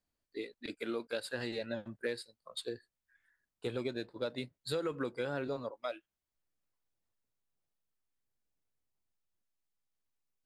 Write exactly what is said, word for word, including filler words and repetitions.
de, de qué es lo que haces allá en la empresa, entonces, qué es lo que te toca a ti. Eso de los bloqueos es algo normal.